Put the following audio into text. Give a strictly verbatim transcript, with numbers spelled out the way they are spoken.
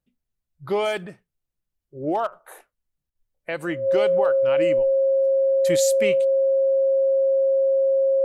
good work. Every good work, not evil. To speak